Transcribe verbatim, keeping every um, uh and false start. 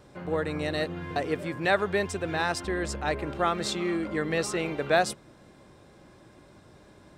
boarding in it. Uh, if you've never been to the Masters, I can promise you you're missing the best